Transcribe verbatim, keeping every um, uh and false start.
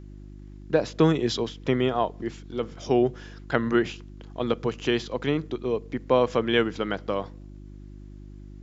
Blackstone is also teaming up with Hovde Cambridge on the purchase according to the people familiar with the matter